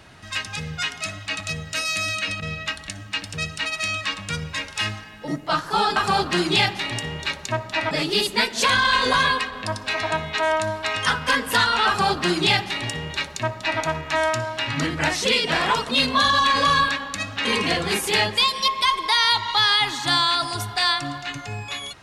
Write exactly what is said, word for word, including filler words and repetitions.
У походу нет, да есть начало, а конца походу нет. Мы прошли дорог немало, ты белый свет.